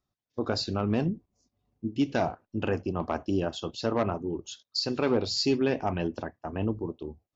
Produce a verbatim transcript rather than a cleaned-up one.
Ocasionalment, dita retinopatia s'observa en adults, sent reversible amb el tractament oportú.